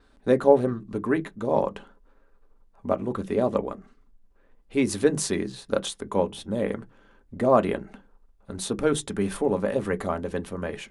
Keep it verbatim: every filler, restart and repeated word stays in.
They call him the Greek god. But look at the other one. He's Vinces, that's the god's name, guardian, and supposed to be full of every kind of information.